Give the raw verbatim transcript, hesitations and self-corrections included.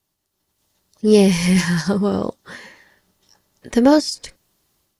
Yeah, well, the most